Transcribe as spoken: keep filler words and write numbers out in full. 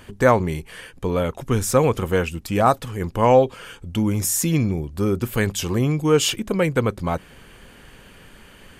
Telmi, pela cooperação através do teatro em prol do ensino de diferentes línguas e também da matemática.